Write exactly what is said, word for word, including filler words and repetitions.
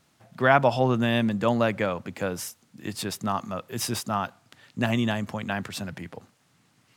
grab a hold of them and don't let go, because it's just not, it's just not ninety-nine point nine percent of people.